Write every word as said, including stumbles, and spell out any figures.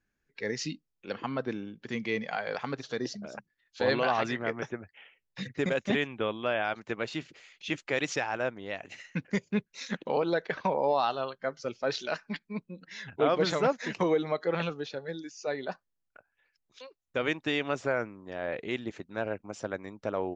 كراسي لمحمد البتنجاني، آه، محمد الفارسي مثلا. فاهم والله حاجه العظيم يا عم كده. تبقى تبقى ترند والله يا عم، تبقى شيف شيف كارثي عالمي يعني. بقول لك هو على الكبسه الفاشله اه والبشاميل بالظبط كده. والمكرونه البشاميل السايله. طب انت ايه مثلا، يعني ايه اللي في دماغك مثلا انت لو